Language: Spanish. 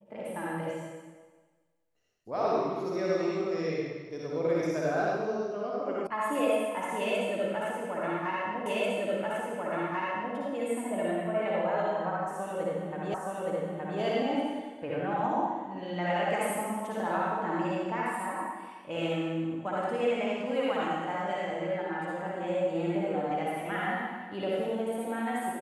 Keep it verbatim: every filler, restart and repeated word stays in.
estresantes. Wow, incluso día domingo te, te tocó revisar algo de tu trabajo. Así es, así es. Lo que pasa es que cuando es, lo que pasa es que cuando muchos piensan que a lo mejor el abogado trabaja solo de lunes a viernes, solo de lunes a viernes, pero no. La verdad que hacemos mucho trabajo también en casa. Eh, cuando estoy en el estudio, bueno, trato de atender la mayor cantidad de clientes durante la semana y los fines de semana